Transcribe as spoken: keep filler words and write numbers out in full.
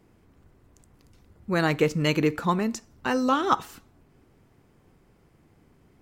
When I get a negative comment, I laugh.